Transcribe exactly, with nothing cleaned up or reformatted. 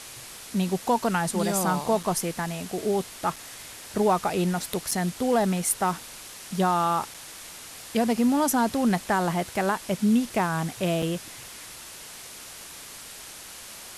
niin kuin kokonaisuudessaan Joo. koko sitä niin kuin uutta ruokainnostuksen tulemista. Ja jotenkin mulla on sellainen tunne tällä hetkellä, että mikään ei